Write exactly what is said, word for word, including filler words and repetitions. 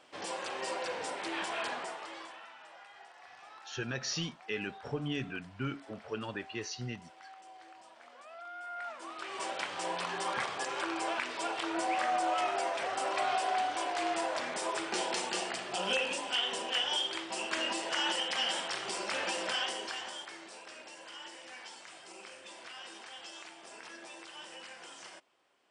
Ce maxi est le premier de deux comprenant des pièces inédites.